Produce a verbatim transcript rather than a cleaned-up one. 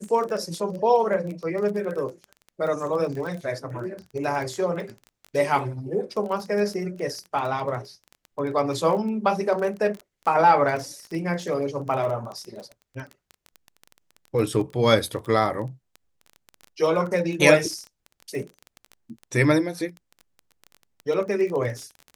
No importa si son pobres, ni yo lo entiendo todo, pero no lo demuestra de esa manera. Y las acciones dejan mucho más que decir que es palabras. Porque cuando son básicamente palabras sin acciones, son palabras vacías. Por supuesto, claro. Yo lo que digo Y el- es, sí, Dime, dime, sí. yo lo que digo es